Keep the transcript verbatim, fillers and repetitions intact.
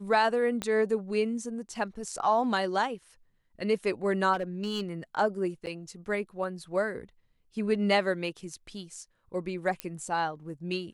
rather endure the winds and the tempests all my life. And if it were not a mean and ugly thing to break one's word, he would never make his peace or be reconciled with me.